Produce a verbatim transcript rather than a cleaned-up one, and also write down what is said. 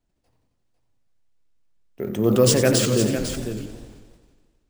Du, du, du hast ja ganz viele.